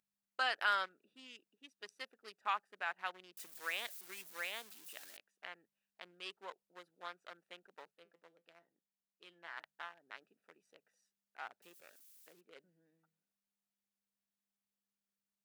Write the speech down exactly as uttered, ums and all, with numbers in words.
But, um, he he specifically talks about how we need to brand rebrand eugenics and and make what was once unthinkable thinkable again in that uh, nineteen forty-six uh, paper that he did. Mhm.